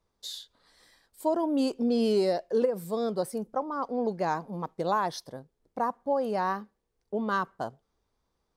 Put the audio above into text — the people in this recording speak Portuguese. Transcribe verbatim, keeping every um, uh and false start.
foram me, me levando assim para um lugar, uma pilastra, para apoiar o mapa.